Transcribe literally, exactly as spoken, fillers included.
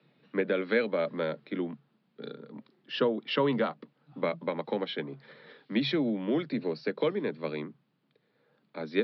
מדלבר, כאילו, showing up במקום השני. מי שהוא מולטי ועושה כל מיני דברים, אז